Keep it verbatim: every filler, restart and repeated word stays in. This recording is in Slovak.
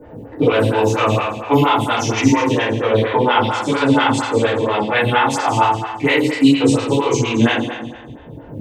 ktoré sa koná v našom živote, ktoré koná skrze nás, ktoré koná pre nás. A keď týmto sa položíme,